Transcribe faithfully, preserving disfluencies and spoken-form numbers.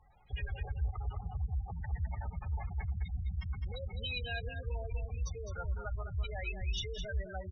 Medina vivo in cielo sulla corsia in discesa della